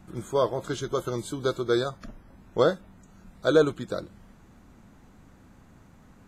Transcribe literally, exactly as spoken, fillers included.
une fois rentrer chez toi faire une Soudat Odaya? Ouais? Aller à l'hôpital.